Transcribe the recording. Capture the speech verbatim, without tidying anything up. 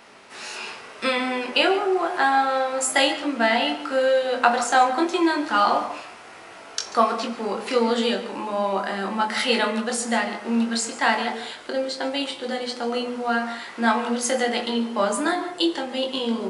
Hum, eu uh, sei também que a versão continental, como tipo filologia, como uh, uma carreira universitária, universitária, podemos também estudar esta língua na Universidade em Poznań e também em Lund.